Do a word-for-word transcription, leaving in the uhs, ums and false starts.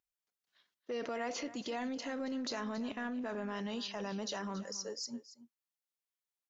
به عبارت دیگر می‌توانیم جهانی امن و به معنای کلمه جهان بسازیم.